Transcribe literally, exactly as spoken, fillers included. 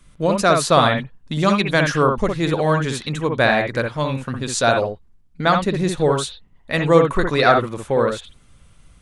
Once outside, the young adventurer put his oranges into a bag that hung from his saddle, mounted his horse, and rode quickly out of the forest.